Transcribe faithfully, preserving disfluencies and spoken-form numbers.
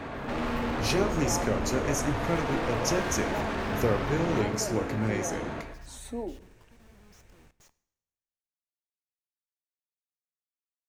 Japanese culture is incredibly addictive. Their buildings look amazing. So